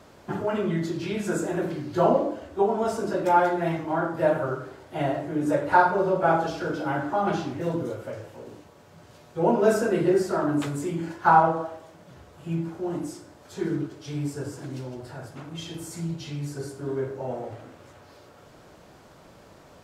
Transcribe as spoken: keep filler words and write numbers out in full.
pointing you to Jesus. And if you don't, go and listen to a guy named Mark Dever, and, who's at Capitol Hill Baptist Church, and I promise you he'll do it faithfully. Go and listen to his sermons and see how he points to Jesus in the Old Testament. We should see Jesus through it all.